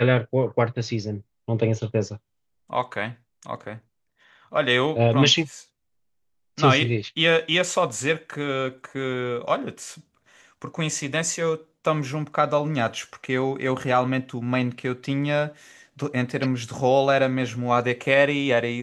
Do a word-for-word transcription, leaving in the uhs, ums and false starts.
calhar com a quarta season, não tenho a certeza. Ok, ok. Olha, eu, Ah, mas pronto. sim, sim, Não, sim, i- diz. ia, ia só dizer que, que olha-te, por coincidência eu- estamos um bocado alinhados, porque eu, eu realmente o main que eu tinha do- em termos de role era mesmo o A D Carry, era